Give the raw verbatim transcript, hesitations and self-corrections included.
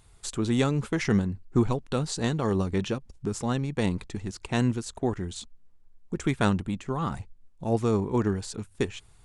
This was a young fisherman who helped us and our luggage up the slimy bank to his canvas quarters, which we found to be dry, although odorous of fish.